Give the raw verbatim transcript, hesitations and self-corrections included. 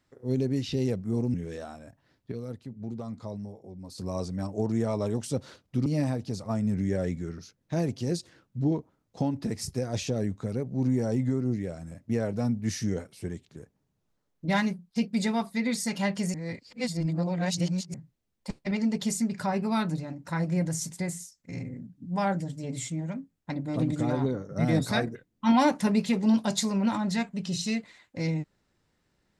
Öyle bir şey yap, yorumluyor yani. Diyorlar ki buradan kalma olması lazım. Yani o rüyalar, yoksa dur niye herkes aynı rüyayı görür? Herkes bu kontekste aşağı yukarı bu rüyayı görür yani. Bir yerden düşüyor sürekli. Yani tek bir cevap verirsek herkes e, temelinde kesin bir kaygı vardır, yani kaygı ya da stres e, vardır diye düşünüyorum. Hani böyle Tabii bir rüya kaygı, ha, görüyorsak. kaygı. Ama tabii ki bunun açılımını ancak bir kişi e,